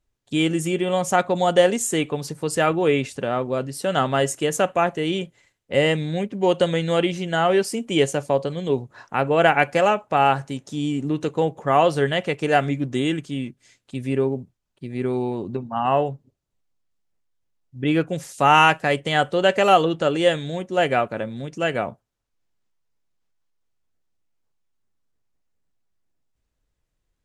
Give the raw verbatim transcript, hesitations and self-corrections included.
que eles iriam lançar como uma D L C, como se fosse algo extra, algo adicional, mas que essa parte aí é muito boa também no original e eu senti essa falta no novo. Agora, aquela parte que luta com o Krauser, né, que é aquele amigo dele que, que virou que virou do mal, briga com faca, aí tem a, toda aquela luta ali, é muito legal, cara, é muito legal.